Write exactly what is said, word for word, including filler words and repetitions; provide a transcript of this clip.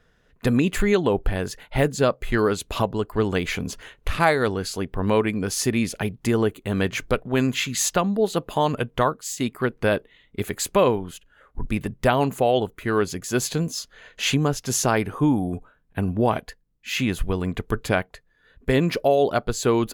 Demetria Lopez heads up Pura's public relations, tirelessly promoting the city's idyllic image, but when she stumbles upon a dark secret that, if exposed, would be the downfall of Pura's existence, she must decide who and what she is willing to protect. Binge all episodes